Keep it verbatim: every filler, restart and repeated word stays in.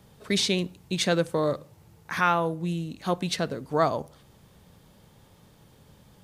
Appreciate each other for how we help each other grow.